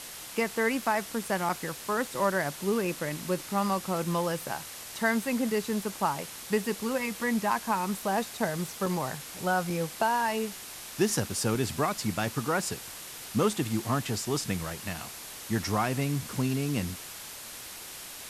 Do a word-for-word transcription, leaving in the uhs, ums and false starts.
Get thirty-five percent off your first order at Blue Apron with promo code Melissa. Terms and conditions apply. Visit blueapron.com slash terms for more. Love you. Bye. This episode is brought to you by Progressive. Most of you aren't just listening right now. You're driving, cleaning, and